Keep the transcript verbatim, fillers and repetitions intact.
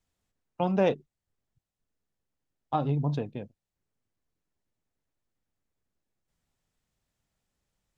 그런데, 아, 얘기 먼저 얘기해요.